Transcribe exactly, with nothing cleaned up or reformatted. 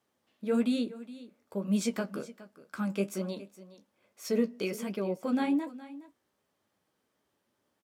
よりこう短く簡潔にするっていう作業を行いな